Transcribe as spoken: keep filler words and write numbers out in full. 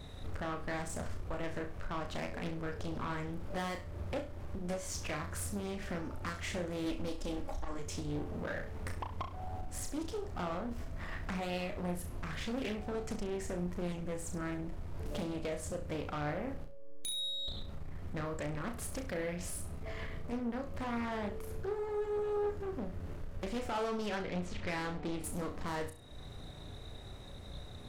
progress of whatever project I'm working on that it distracts me from actually making quality work. Speaking of, I was actually able to do something this month. Can you guess what they are? No, they're not stickers. They're notepads. Ooh. If you follow me on Instagram, these notepads